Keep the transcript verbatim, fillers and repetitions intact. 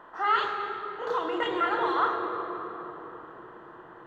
ฮะมึงของมีแต่งงานแล้วเหรอ